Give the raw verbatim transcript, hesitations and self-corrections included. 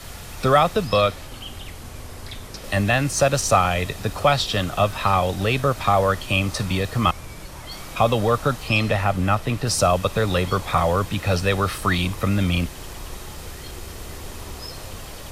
throughout the book, and then set aside the question of how labor power came to be a commodity, how the worker came to have nothing to sell but their labor power because they were freed from the means